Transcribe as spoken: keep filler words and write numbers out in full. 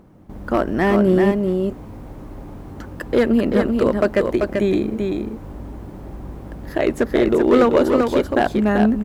ก่อนหน้านี้ยังเห็นทำตัวปกติดีใครจะไปรู้เราว่าเขาคิดแบบนั้น